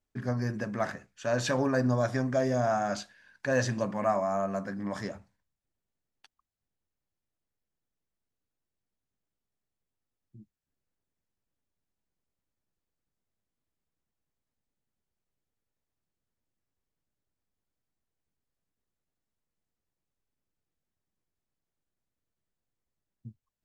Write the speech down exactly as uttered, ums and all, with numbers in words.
el cambio de templaje. O sea, es según la innovación que hayas, que hayas incorporado a la tecnología.